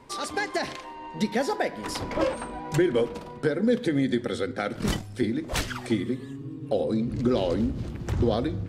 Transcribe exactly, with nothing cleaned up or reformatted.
Aspetta! Di casa Baggins. Bilbo, permettimi di presentarti. Fili, Kili, Oin, Gloin, Dwalin,